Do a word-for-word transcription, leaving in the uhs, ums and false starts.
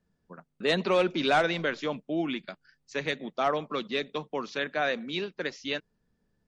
¿verdad? Dentro del pilar de inversión pública se ejecutaron proyectos por cerca de mil trescientos